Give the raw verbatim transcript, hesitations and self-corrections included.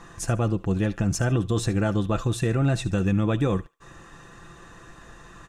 Sábado podría alcanzar los doce grados bajo cero en la ciudad de Nueva York.